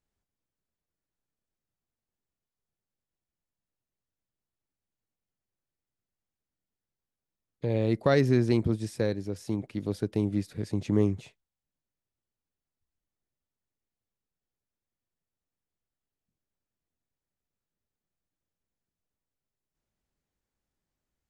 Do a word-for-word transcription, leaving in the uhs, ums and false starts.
É, e quais exemplos de séries assim que você tem visto recentemente?